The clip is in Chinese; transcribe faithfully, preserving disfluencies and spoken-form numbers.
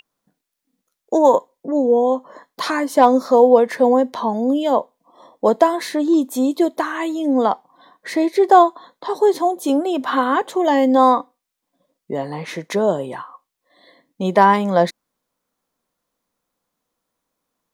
我我他想和我成为朋友，我当时一急就答应了，谁知道他会从井里爬出来呢？原来是这样，你答应了